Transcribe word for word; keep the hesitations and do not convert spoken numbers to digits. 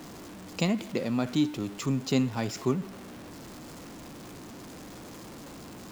Can I take the M R T to Chun Cheon High School?